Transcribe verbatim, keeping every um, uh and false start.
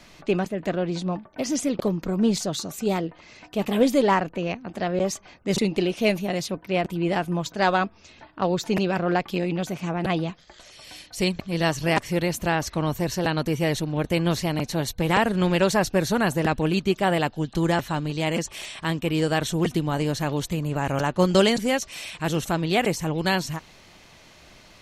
víctimas del terrorismo. Ese es el compromiso social que a través del arte, a través de su inteligencia, de su creatividad, mostraba Agustín Ibarrola, que hoy nos dejaba Naya. Sí, y las reacciones tras conocerse la noticia de su muerte no se han hecho esperar. Numerosas personas de la política, de la cultura, familiares, han querido dar su último adiós a Agustín Ibarrola. Condolencias a sus familiares, algunas